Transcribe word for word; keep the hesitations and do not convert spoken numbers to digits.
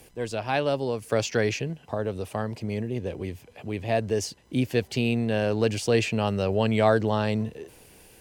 There's a high level of frustration, part of the farm community, that we've we've had this E fifteen uh, legislation on the one yard line